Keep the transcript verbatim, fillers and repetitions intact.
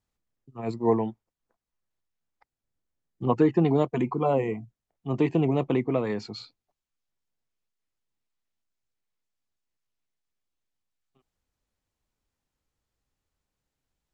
No es Gollum. ¿No te viste ninguna película de, no te viste ninguna película de esos?